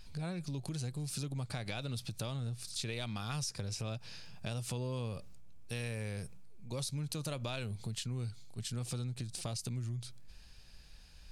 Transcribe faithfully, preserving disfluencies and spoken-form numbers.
Caralho, que loucura, será que eu fiz alguma cagada no hospital? Eu tirei a máscara, sei lá. Aí ela falou, é, gosto muito do teu trabalho, continua, continua fazendo o que tu faz, tamo junto.